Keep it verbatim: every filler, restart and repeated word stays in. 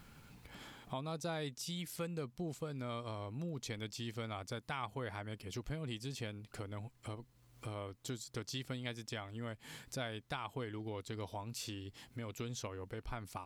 好，那在积分的部分呢，呃，目前的积分啊，在大会还没给出 penalty 之前，可能呃。呃，就是的积分应该是这样，因为在大会如果这个黄旗没有遵守有被判罚